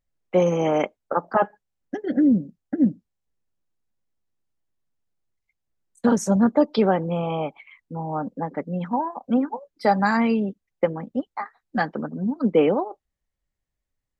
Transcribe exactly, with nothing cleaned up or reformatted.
で、わかっ、うんうんうん。そう、その時はね、もうなんか日本、日本じゃないくてもいいな、なんて思って、日本出よう